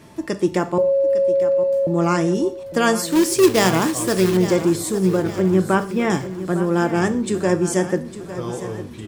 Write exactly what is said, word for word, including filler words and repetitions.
Ketika ketika mulai, transfusi darah sering menjadi sumber penyebabnya. Penularan juga bisa terjadi.